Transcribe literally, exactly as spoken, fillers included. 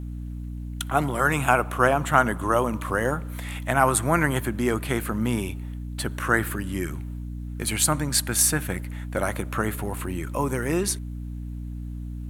I'm learning how to pray. I'm trying to grow in prayer. And I was wondering if it'd be okay for me to pray for you. Is there something specific that I could pray for for you? Oh, there is?